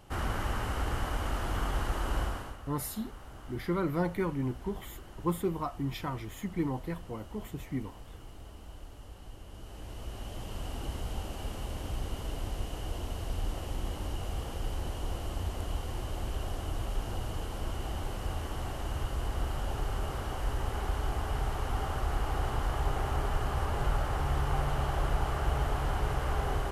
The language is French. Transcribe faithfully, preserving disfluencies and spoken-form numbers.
Ainsi, le cheval vainqueur d'une course recevra une charge supplémentaire pour la course suivante.